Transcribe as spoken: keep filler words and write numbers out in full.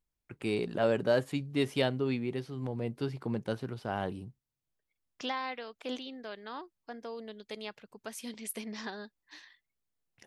porque la verdad estoy deseando vivir esos momentos y comentárselos a alguien. Claro, qué lindo, ¿no? Cuando uno no tenía preocupaciones de nada.